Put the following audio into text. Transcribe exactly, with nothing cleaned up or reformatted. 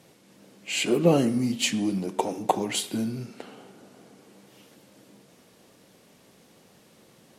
Shall I meet you in the concourse then?